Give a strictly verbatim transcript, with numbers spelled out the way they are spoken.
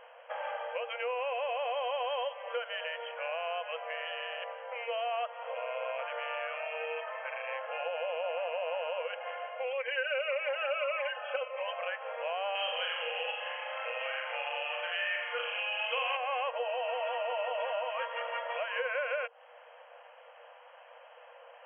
Вознесся величавый над пальмою рекой, увенчан доброй славою, твой подвиг трудовой.